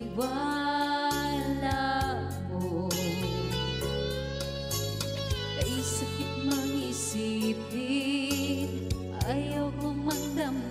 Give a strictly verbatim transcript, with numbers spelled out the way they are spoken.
Wala mo, kay sakit mang isipin, ayaw kong magdamdamin.